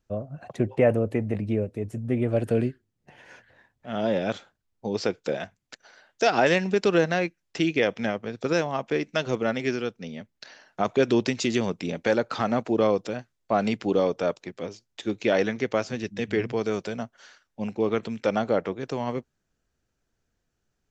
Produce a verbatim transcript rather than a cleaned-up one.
तो छुट्टियां दो तीन दिन की होती है, जिंदगी भर थोड़ी। हाँ यार, हो सकता है। तो आइलैंड पे तो रहना एक ठीक है अपने आप में, पता है वहां पे इतना घबराने की जरूरत नहीं है। आपके दो तीन चीजें होती हैं, पहला खाना पूरा होता है, पानी पूरा होता है आपके पास, क्योंकि आइलैंड के पास में जितने पेड़ हम्म। पौधे होते हैं ना, उनको अगर तुम तना काटोगे तो वहां पे